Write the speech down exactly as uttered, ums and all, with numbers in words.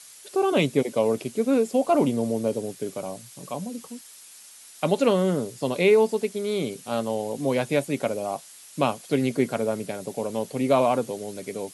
太らないっていうよりかは、俺結局総カロリーの問題と思ってるから、なんかあんまりかあ、もちろん、その栄養素的に、あの、もう痩せやすい体、まあ、太りにくい体みたいなところのトリガーはあると思うんだけど、